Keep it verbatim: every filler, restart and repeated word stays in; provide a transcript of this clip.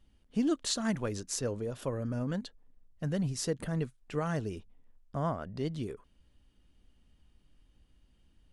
He looked sideways at Sylvia for a moment, and then he said kind of dryly, "Ah, did you?"